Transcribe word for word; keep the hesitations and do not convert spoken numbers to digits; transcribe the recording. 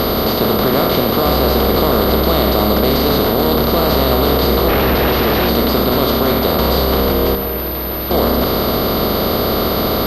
to the production process of the car at the plant on the basis of world-class analytics and statistics of the bus breakdowns. four.